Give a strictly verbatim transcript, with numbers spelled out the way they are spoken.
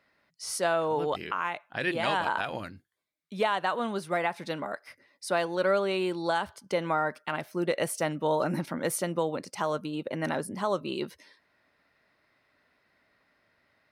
So I, I didn't yeah. know about that one. Yeah, that one was right after Denmark. So I literally left Denmark and I flew to Istanbul, and then from Istanbul went to Tel Aviv, and then I was in Tel Aviv.